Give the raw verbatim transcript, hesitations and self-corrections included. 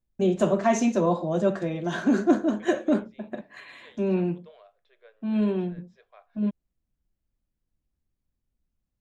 你怎么开心怎么活就可以了。嗯嗯嗯。